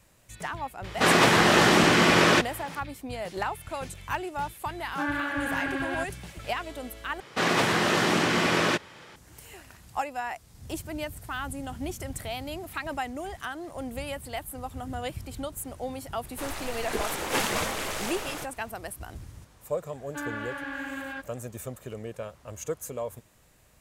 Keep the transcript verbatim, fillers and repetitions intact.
Darauf am besten. Und deshalb habe ich mir Laufcoach Oliver von der A O K an die Seite geholt. Er wird uns alle... Oliver, ich bin jetzt quasi noch nicht im Training, fange bei Null an und will jetzt die letzten Wochen noch mal richtig nutzen, um mich auf die fünf Kilometer vorzubereiten. Wie gehe ich das Ganze am besten an? Vollkommen untrainiert, dann sind die fünf Kilometer am Stück zu laufen